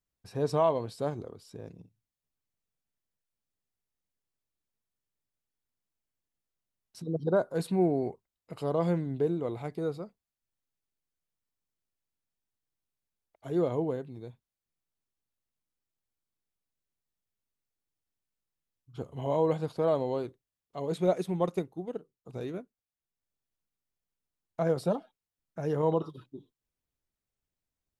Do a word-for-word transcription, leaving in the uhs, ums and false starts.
بس هي صعبة مش سهلة بس يعني. بس اللي كده اسمه غراهم بيل ولا حاجة كده، صح؟ أيوه هو يا ابني ده. مش- ما هو أول واحد اخترع الموبايل. أو اسمه، لا اسمه مارتن كوبر تقريبا. أيوه صح؟ أيوه هو مارتن كوبر.